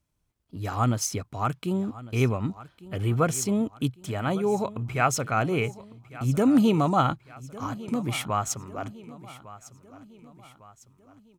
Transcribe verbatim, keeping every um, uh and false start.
यानस्य पार्किङ्ग् एवं रिवर्सिङ्ग् इत्यनयोः अभ्यासकाले इदं हि मम आत्मविश्वासं वर्धयति।